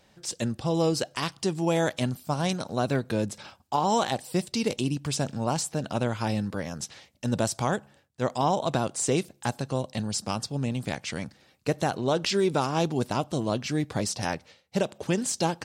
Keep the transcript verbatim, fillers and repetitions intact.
and polos, activewear, and fine leather goods, all at fifty to eighty percent less than other high-end brands. And the best part? They're all about safe, ethical, and responsible manufacturing. Get that luxury vibe without the luxury price tag. Hit up quince dot